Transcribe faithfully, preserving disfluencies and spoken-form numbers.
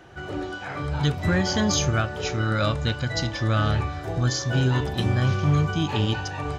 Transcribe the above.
The present structure of the cathedral was built in nineteen ninety-eight